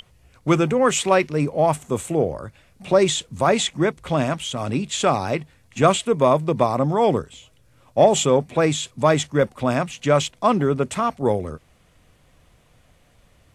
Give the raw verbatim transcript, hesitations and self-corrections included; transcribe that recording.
With the door slightly off the floor, place vice grip clamps on each side just above the bottom rollers. Also, place vice grip clamps just under the top roller.